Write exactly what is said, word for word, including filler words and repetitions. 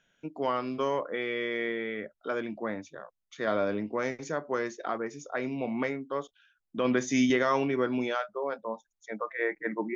cuando eh, la delincuencia. O sea, la delincuencia, pues a veces hay momentos donde sí llega a un nivel muy alto, entonces siento que, que el gobierno